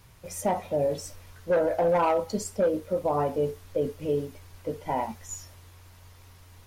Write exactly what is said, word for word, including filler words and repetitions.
Settlers were allowed to stay provided they paid the tax.